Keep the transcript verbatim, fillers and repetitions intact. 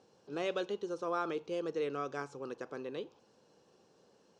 naybal tetti so sowama e temedere nogas wona capande nayyi